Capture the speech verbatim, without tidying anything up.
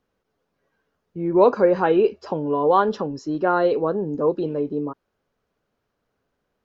如果佢喺銅鑼灣松士街搵唔到便利店買